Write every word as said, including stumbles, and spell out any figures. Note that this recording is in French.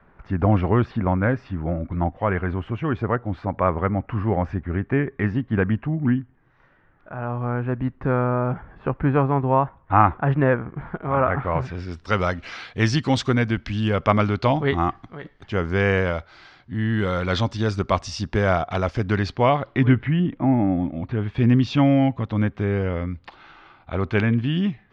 si dangereux s'il en est, si on en croit les réseaux sociaux. Et c'est vrai qu'on ne se sent pas vraiment toujours en sécurité. Ezik, il habite où, lui? Alors, euh, j'habite euh, sur plusieurs endroits, ah. à Genève. Voilà. Ah, d'accord, c'est, c'est très vague. Ezik, on se connaît depuis euh, pas mal de temps. Oui, hein. oui. Tu avais euh, eu euh, la gentillesse de participer à, à la Fête de l'Espoir. Et oui. depuis, on, on t'avait fait une émission quand on était euh, à l'Hôtel Envy.